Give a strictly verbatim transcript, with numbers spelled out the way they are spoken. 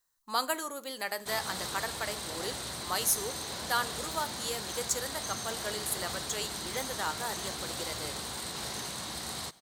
மங்களூருவில் நடந்த அந்த கடற்படை போரில் மைசூர் தான் உருவாக்கிய மிகச்சிறந்த கப்பல்களில் சிலவற்றை இழந்ததாக அறியப்படுகிறது.